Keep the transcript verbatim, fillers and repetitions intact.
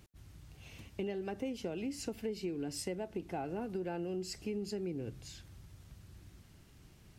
En el mateix oli sofregiu la ceba picada durant uns quinze minuts.